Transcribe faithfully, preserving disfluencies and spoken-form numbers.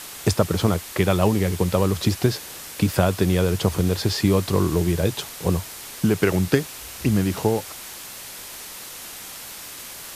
esta persona, que era la única que contaba los chistes, quizá tenía derecho a ofenderse si otro lo hubiera hecho, ¿o no? Le pregunté y me dijo